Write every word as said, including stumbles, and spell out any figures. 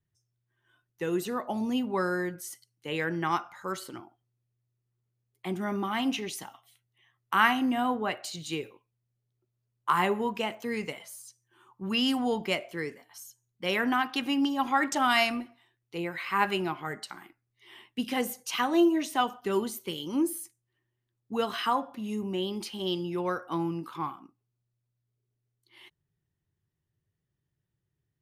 Those are only words. They are not personal. And remind yourself, I know what to do. I will get through this. We will get through this. They are not giving me a hard time. They are having a hard time. Because telling yourself those things will help you maintain your own calm.